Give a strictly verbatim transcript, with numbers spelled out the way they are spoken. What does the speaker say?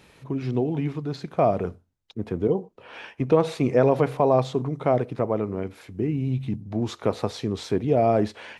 Continuou o livro desse cara, entendeu? Então, assim, ela vai falar sobre um cara que trabalha no F B I, que busca assassinos seriais.